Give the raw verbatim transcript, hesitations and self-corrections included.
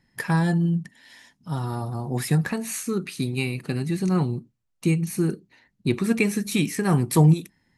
看啊、我喜欢看视频诶，可能就是那种电视，也不是电视剧，是那种综艺。